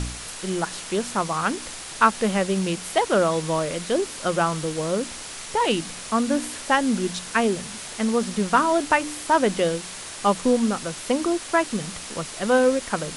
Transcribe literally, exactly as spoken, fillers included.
illustrious savant, after having made several voyages around the world, died on the Sandwich Islands and was devoured by savages, of whom not a single fragment was ever recovered.